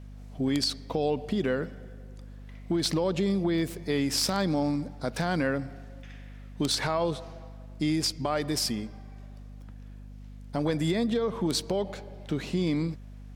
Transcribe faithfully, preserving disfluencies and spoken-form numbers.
who is called Peter, who is lodging with a Simon, a tanner, whose house is by the sea. And when the angel who spoke to him